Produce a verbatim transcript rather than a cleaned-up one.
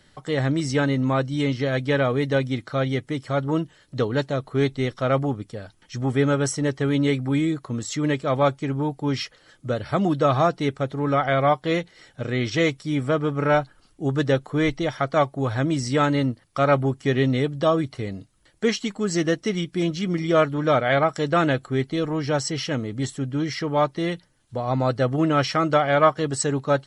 Aqê hemî ziyanên madiyên ji egera wê dagîrkariyê pêk hatbûn, dewleta Kuwêtê qerebû bike. Ji bo vê mevesîne tewên yekbûyî, komisyonek ava kirbû ku ji ber hemû dahatê petrola Iraqê rêjeyekî vebibire û bide Kuwêtê heta ku hemî ziyanên qerebûkirinê bi dawî tên. Piştî ku zêdetirî pêncî milyar dolar Iraqê dane Kuwêtê, roja sêşemê bîst û du Şubatê bi amadebûna şanda Iraqê bi serokatî